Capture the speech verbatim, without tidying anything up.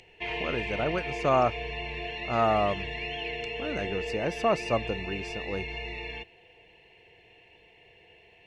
what is it? I went and saw, um, what did I go see? I saw something recently.